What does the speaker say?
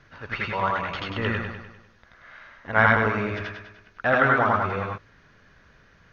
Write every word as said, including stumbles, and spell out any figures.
the people I know can do. And I believe every one of you